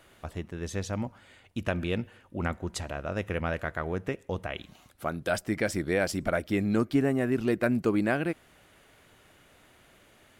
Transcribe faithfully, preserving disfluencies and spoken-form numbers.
aceite de sésamo y también una cucharada de crema de cacahuete o tahini. Fantásticas ideas. Y para quien no quiera añadirle tanto vinagre,